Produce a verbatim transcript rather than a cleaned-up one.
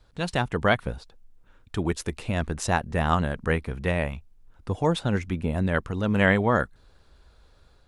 Just after breakfast, to which the camp had sat down at break of day, the horse hunters began their preliminary work.